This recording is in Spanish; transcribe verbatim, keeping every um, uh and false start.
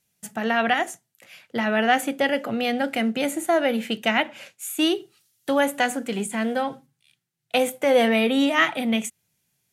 palabras, la verdad sí te recomiendo que empieces a verificar si tú estás utilizando este debería en exceso.